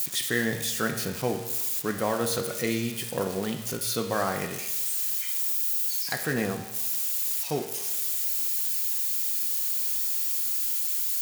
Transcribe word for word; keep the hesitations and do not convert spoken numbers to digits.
Experience strength and hope, regardless of age or length of sobriety. Acronym, HOPE.